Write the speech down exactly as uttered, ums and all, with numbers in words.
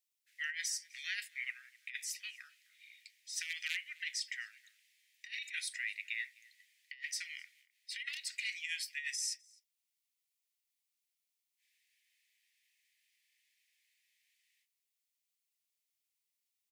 whereas the left motor gets slower. So the robot makes a turn, then it goes straight again, and so on. So you also can use this